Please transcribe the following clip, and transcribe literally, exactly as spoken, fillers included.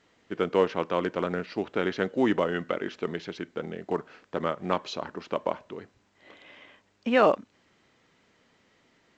Sitten toisaalta oli tällainen suhteellisen kuiva ympäristö, missä sitten niin kuin tämä napsahdus tapahtui. Joo.